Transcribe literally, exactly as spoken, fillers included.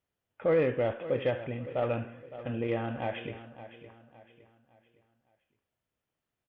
Choreographed by Jacqueline Fallon and Leanne Ashley.